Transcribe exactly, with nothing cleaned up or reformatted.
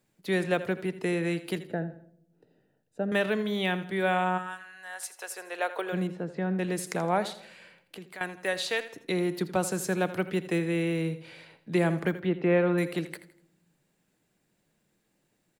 Tu es la propiété de quelqu'un. Ça me remet un peu à la situation de la colonisation, de l'esclavage. Quelqu'un t'achète et tu passes à ser la propiété de, de un propriétaire ou de quelqu'un.